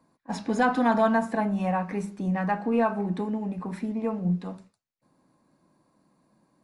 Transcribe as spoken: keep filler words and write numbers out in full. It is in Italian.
Ha sposato una donna straniera, Cristina, da cui ha avuto un unico figlio muto.